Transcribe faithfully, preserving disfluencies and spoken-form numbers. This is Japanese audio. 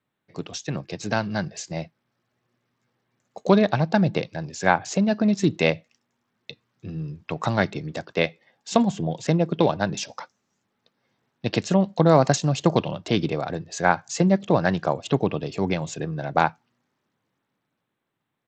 としての決断なんですね。ここで改めてなんですが、戦略についてうんと考えてみたくて、そもそも戦略とは何でしょうか。で結論、これは私の一言の定義ではあるんですが、戦略とは何かを一言で表現をするならば、